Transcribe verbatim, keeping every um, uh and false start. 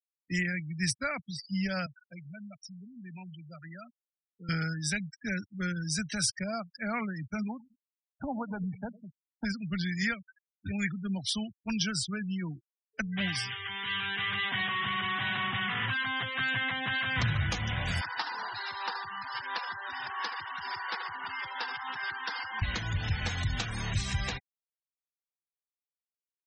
Et avec des stars, puisqu'il y a, avec Van Martino, les membres de Daria, euh, Zetaskar, Earl et plein d'autres, quand on voit de la bifette, on peut le dire, et on écoute le morceau Angels Radio, Ed Bonz.